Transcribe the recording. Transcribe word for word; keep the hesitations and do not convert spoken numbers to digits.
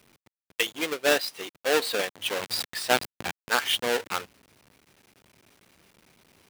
The university also enjoys success at national and